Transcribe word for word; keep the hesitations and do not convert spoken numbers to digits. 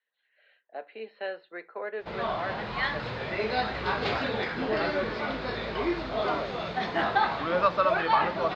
A piece has recorded with artists. 우리 회사 사람들이 많을 것 같아.